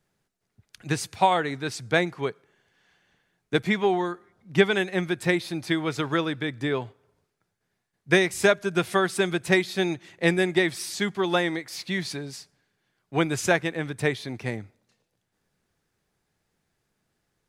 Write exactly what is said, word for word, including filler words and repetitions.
This party, this banquet that people were given an invitation to was a really big deal. They accepted the first invitation and then gave super lame excuses when the second invitation came.